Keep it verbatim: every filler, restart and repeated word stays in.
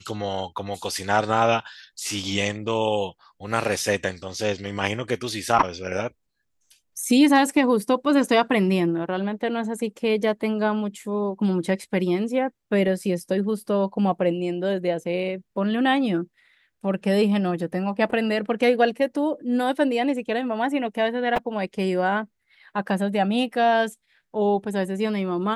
como, como cocinar nada siguiendo una receta. Entonces, me imagino que tú sí sabes, ¿verdad? Sí, sabes que justo pues estoy aprendiendo. Realmente no es así que ya tenga mucho, como mucha experiencia, pero sí estoy justo como aprendiendo desde hace, ponle un año, porque dije, no, yo tengo que aprender, porque igual que tú, no defendía ni siquiera a mi mamá, sino que a veces era como de que iba a casas de amigas, o pues a veces iba a mi mamá